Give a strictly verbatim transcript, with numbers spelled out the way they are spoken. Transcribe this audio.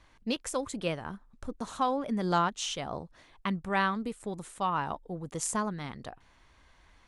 Mix all together, put the whole in the large shell, and brown before the fire or with the salamander.